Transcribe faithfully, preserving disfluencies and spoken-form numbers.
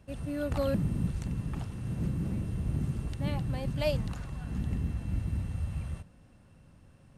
If we will go there, my plane.